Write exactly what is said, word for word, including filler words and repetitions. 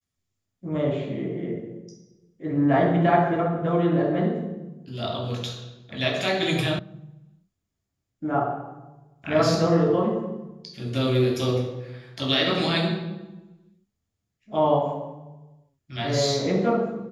ماشي. اللعيب بتاعك بيلعب في الدوري الألماني؟ لا برضه. اللاعب بتاعك بيلينغهام؟ لا. بيلعب في عاش. الدوري الإيطالي؟ في الدوري الإيطالي. طب لعيبك مهاجم؟ اه. آه، ماشي. انتر.